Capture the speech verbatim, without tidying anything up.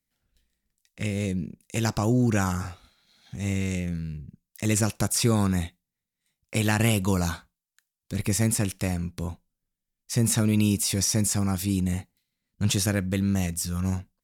è, è la paura, è, è l'esaltazione, è la regola, perché senza il tempo, senza un inizio e senza una fine, non ci sarebbe il mezzo, no?